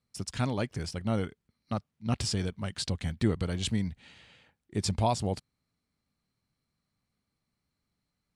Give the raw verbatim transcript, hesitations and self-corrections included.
So it's kind of like this. Like not a, not not to say that Mike still can't do it, but I just mean it's impossible to